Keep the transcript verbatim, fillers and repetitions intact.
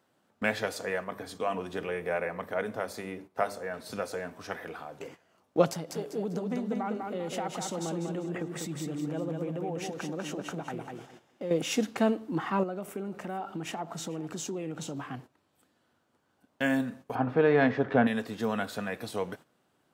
meeshaas ayaa markaas go'aan wada jir laga gaaray marka arintaasi taas ayaan sidaas ayaan ku sharxi lahaa واتي ودبي طبعا شعب الصومالي waxay ku sii jireen magaalada Baydhabo oo shirka madasha ka dhacay shirkan maxaa laga filan karaa ama shacabka Soomaaliyeed ka sugayeen inay ka soo baxaan een waxaan filayaa in shirkan natiijo wanaagsan ay ka soo